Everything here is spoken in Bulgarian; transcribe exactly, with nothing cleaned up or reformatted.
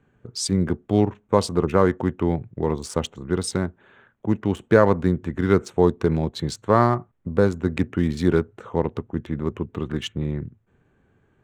Сингапур. Това са държави, които, говоря за САЩ, разбира се, които успяват да интегрират своите малцинства, без да гетоизират хората, които идват от различни